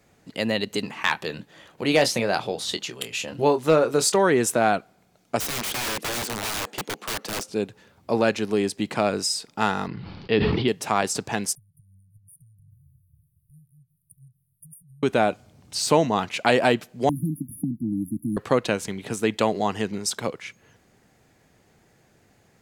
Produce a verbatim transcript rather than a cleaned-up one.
and then it didn't happen. What do you guys think of that whole situation? Well, the the story is that essentially the reason why people protested allegedly is because um, it, he had ties to Penn State. With that so much, I, I want him to believe that they're protesting because they don't want him as coach.